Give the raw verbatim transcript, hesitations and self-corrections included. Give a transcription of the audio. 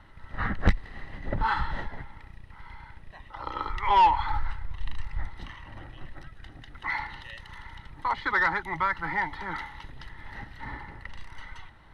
Oh. Oh shit, I got hit in the back of the hand too.